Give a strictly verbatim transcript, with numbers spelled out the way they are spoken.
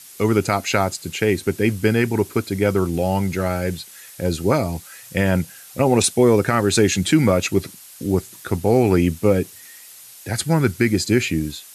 over-the-top shots to chase, but they've been able to put together long drives as well. And I don't want to spoil the conversation too much with, with Kaboly, but that's one of the biggest issues